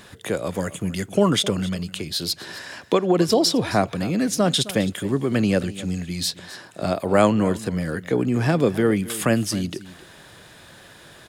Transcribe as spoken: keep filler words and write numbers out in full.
of our community, a cornerstone in many cases. But what is also happening, and it's not just Vancouver, but many other communities uh, around North America, when you have a very frenzied